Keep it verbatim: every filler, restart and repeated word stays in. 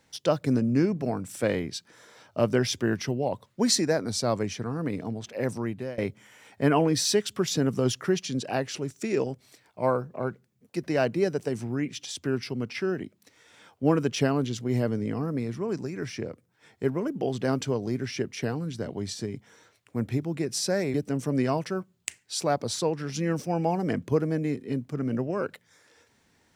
stuck in the newborn phase of their spiritual walk. We see that in the Salvation Army almost every day. And only six percent of those Christians actually feel or, or get the idea that they've reached spiritual maturity. One of the challenges we have in the Army is really leadership. It really boils down to a leadership challenge that we see. When people get saved, get them from the altar, slap a soldier's uniform on them, and put them into, and put them into work.